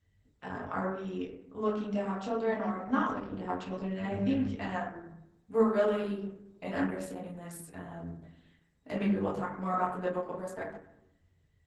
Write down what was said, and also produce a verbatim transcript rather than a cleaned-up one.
Um, are we looking to have children or not looking to have children? And I think um, we're really in understanding this, um, and maybe we'll talk more about the biblical perspective